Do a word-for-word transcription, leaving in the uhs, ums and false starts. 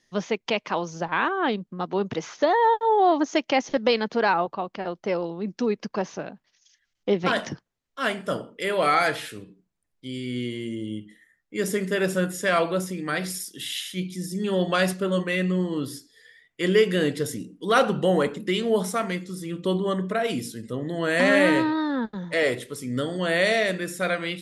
Você quer causar uma boa impressão ou você quer ser bem natural? Qual que é o teu intuito com esse evento? Ah, ah, então, eu acho que ia ser interessante ser algo assim, mais chiquezinho ou mais pelo menos elegante, assim. O lado bom é que tem um orçamentozinho todo ano pra isso, então não é. Ah, É, tipo assim, não é necessariamente